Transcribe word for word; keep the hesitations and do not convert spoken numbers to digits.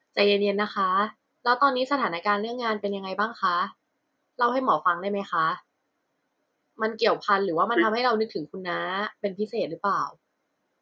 ใจเย็นๆนะคะ แล้วตอนนี้สถานการณ์เรื่องงานเป็นยังไงบ้างคะ เล่าให้หมอฟังได้ไหมคะ มันเกี่ยวพันหรือว่ามันทำให้เรานึกถึงคุณน้าเป็นพิเศษหรือเปล่า?